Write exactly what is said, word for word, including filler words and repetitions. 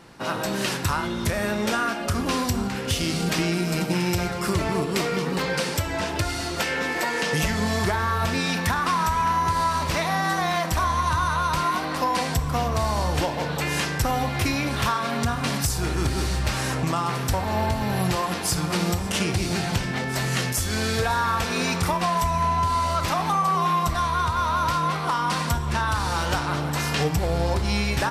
果てなく響く歪みかけた心を解き放つ魔法の月辛いことがあったら思い出